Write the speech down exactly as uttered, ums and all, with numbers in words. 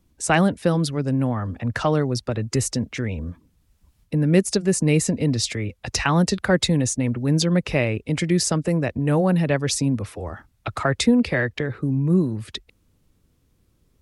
Silent films were the norm, and color was but a distant dream. In the midst of this nascent industry, a talented cartoonist named Winsor McCay introduced something that no one had ever seen before, a cartoon character who moved